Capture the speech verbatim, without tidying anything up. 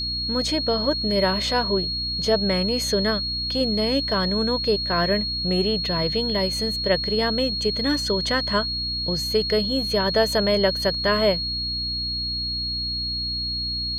मुझे बहुत निराशा हुई जब मैंने सुना कि नए कानूनों के कारण मेरी ड्राइविंग लाइसेंस प्रक्रिया में जितना सोचा था उससे कहीं ज्यादा समय लग सकता है।